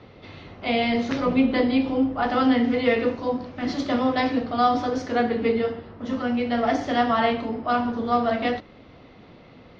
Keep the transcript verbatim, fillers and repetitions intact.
آه شكرا جدا ليكم، واتمنى ان الفيديو يعجبكم. ما تنسوش تعملوا لايك للقناه وسبسكرايب للفيديو، وشكرا جدا والسلام عليكم ورحمه الله وبركاته.